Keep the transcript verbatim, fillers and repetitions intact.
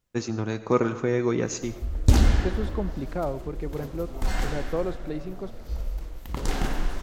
pues si no le corre el juego y así. Eso es complicado porque, por ejemplo, o sea, todos los Play cinco